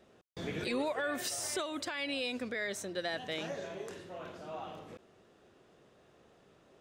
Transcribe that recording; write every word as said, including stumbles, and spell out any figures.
You are so tiny in comparison to that thing.